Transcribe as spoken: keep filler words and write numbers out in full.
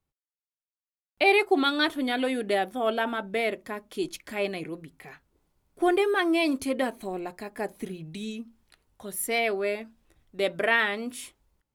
Ere kuma ng'ato nyalo yude athola maber ka kech kae Nairobi ka? Kuonde mang'eny tedo athola kaka three D, Kosewe, The Branch,